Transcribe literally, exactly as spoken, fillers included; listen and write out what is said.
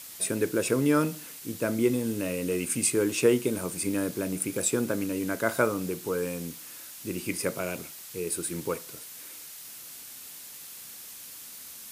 de Playa Unión, y también en el edificio del Sheik, en las oficinas de planificación, también hay una caja donde pueden dirigirse a pagar eh, sus impuestos.